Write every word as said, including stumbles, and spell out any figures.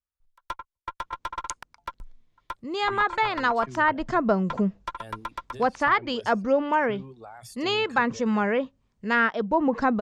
Niema ben na watade ka banku. Watade abromare ne banchemare na ebomu ka